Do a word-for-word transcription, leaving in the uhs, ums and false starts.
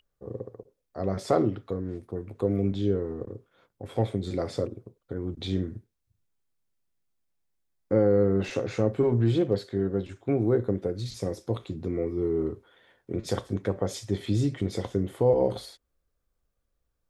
à la salle, comme, comme, comme on dit euh, en France, on dit la salle, au gym. Euh, je, je suis un peu obligé parce que bah, du coup, ouais, comme tu as dit, c'est un sport qui te demande euh, une certaine capacité physique, une certaine force.